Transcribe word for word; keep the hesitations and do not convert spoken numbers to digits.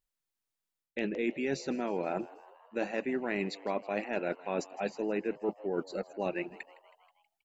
In Apia, Samoa, the heavy rains brought by Heta caused isolated reports of flooding.